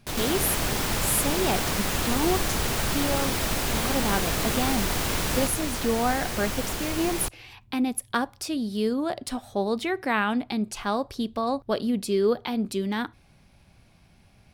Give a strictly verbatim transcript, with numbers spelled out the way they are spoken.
case, say it. Don't feel bad about it. Again, this is your birth experience, and it's up to you to hold your ground and tell people what you do and do not